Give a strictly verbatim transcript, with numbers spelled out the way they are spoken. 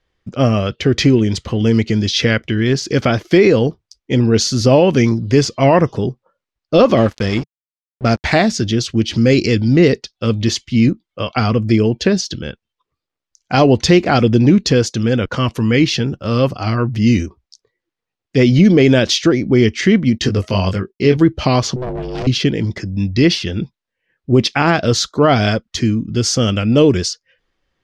uh, Tertullian's polemic in this chapter is, if I fail in resolving this article of our faith by passages which may admit of dispute uh, out of the Old Testament, I will take out of the New Testament a confirmation of our view, that you may not straightway attribute to the Father every possible relation and condition which I ascribe to the Son. Now notice,